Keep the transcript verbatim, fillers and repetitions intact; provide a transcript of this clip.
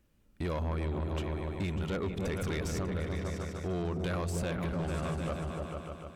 Jag har gjort inre upptäcktsresan och det har säkert många andra.